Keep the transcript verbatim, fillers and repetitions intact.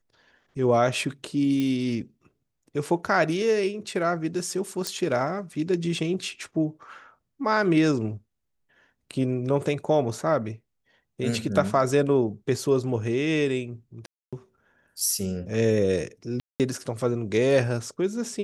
Eu acho que eu focaria em tirar a vida se eu fosse tirar a vida de gente, tipo, má mesmo, que não tem como, sabe? Gente que tá Uhum. fazendo pessoas morrerem, Sim. é, líderes que estão fazendo guerras, coisas assim.